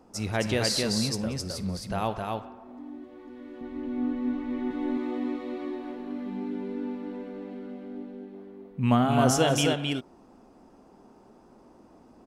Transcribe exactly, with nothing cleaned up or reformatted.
as irradiações da luz imortal mas a mil